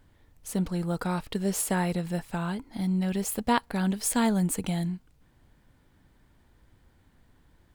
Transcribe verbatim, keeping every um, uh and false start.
Simply look off to the side of the thought and notice the background of silence again.